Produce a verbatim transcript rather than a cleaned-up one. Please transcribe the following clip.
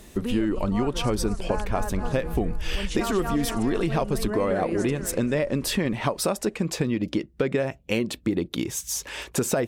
review on your chosen podcasting platform. These reviews really help us to grow our audience, and that in turn helps us to continue to get bigger and better guests. To say